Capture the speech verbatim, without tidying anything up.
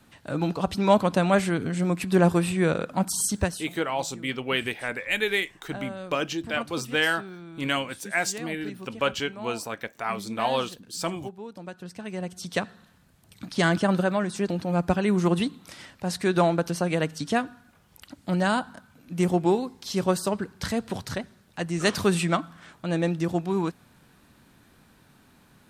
Euh, bon, rapidement, quant à moi, je, je m'occupe de la revue euh, Anticipation. It could also be the way they had to edit it. Could be budget that was there. You know, it's estimated the budget was like a thousand dollars. Some robot dans Battlestar Galactica, qui incarne vraiment le sujet dont on va parler aujourd'hui, parce que dans Battlestar Galactica, on a des robots qui ressemblent trait pour trait à des êtres humains. On a même des robots